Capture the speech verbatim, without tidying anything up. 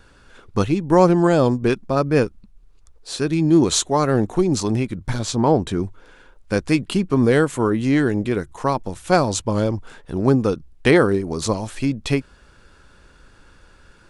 But he brought him round bit by bit. Said he knew a squatter in Queensland he could pass him on to, that they'd keep him there for a year and get a crop of fowls by him, and when the dairy was off he'd take